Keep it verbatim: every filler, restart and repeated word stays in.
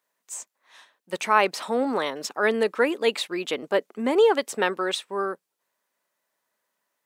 The tribe's homelands are in the Great Lakes region, but many of its members were